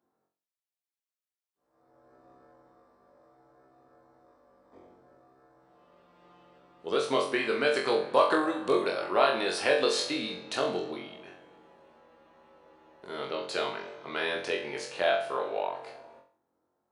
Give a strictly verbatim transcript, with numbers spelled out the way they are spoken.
Well, this must be the mythical Buckaroo Buddha riding his headless steed, Tumbleweed. Oh, don't tell me. A man taking his cat for a walk.